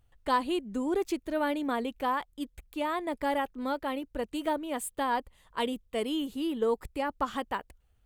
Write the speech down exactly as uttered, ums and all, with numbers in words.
काही दूरचित्रवाणी मालिका इतक्या नकारात्मक आणि प्रतिगामी असतात आणि तरीही लोक त्या पाहतात.